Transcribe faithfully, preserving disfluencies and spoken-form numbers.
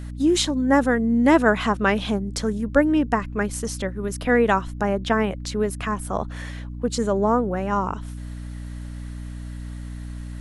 You shall never, never have my hand till you bring me back my sister who was carried off by a giant to his castle, which is a long way off."